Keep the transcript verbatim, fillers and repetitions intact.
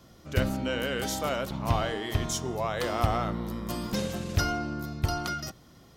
Deafness that hides who I am.